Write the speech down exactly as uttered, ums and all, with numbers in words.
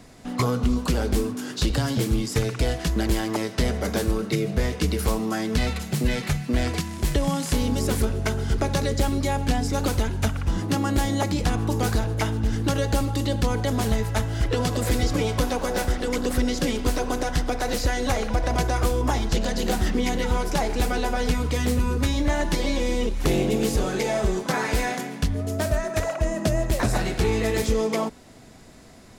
Go do go, she can't hear me say ke, nanya te, but I know they bet it from my neck, neck, neck. They won't see me suffer, uh, but I jam their plans like a uh, now my nine like the apple packer, uh, now they come to the board of my life, uh, they want to finish me, quata quata, they want to finish me, quata quata, but I shine like bata bata, oh my chica chica, me and the hearts like lava lava, you can do me nothing. Baby me solely oh fire, as I pray that the show